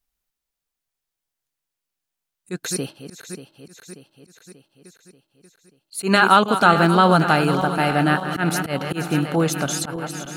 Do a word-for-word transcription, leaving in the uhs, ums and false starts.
Yksi. Sinä alkutalven lauantai-iltapäivänä Hampstead Heathin puistossa